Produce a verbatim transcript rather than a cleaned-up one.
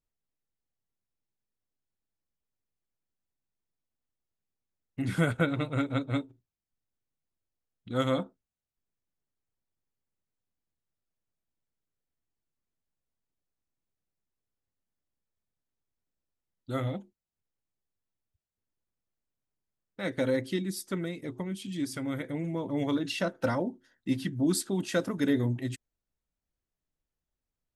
Aham. Aham. É, cara, é que eles também, é como eu te disse, é, uma, é, uma, é um rolê teatral e que busca o teatro grego. É